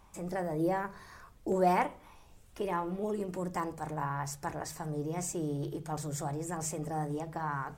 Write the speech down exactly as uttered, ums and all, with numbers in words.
Centre de dia obert, que era molt important per les, per les famílies i, i pels usuaris del centre de dia que,